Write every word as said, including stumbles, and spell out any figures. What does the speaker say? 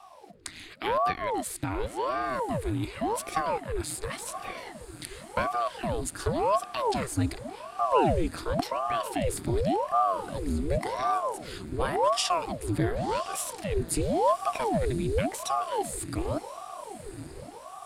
Out there in Anastasia, Beverly Hills killing Anastasia. Beverly Hills claims it just like very controversial for the because why make sure it's very realistic to you because we're gonna be next to high school.